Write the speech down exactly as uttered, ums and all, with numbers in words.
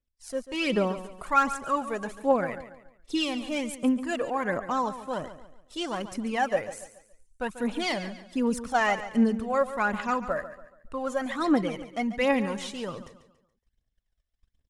So Theodulf crossed over the ford, he and his in good order all afoot, he like to the others. But for him he was clad in the dwarf-rod hauberk, but was unhelmeted and bare no shield.